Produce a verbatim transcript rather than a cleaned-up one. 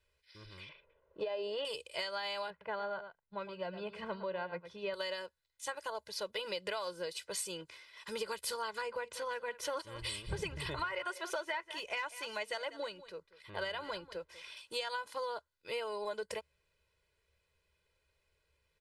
Uhum. E aí, ela é uma, aquela, uma amiga minha que ela morava aqui, ela era. Sabe aquela pessoa bem medrosa? Tipo assim, amiga, guarda o celular, vai, guarda o celular, guarda o celular. Uhum. Tipo assim, a maioria das pessoas é aqui, é assim, mas ela é muito. Ela era Uhum. muito. E ela falou, meu, eu ando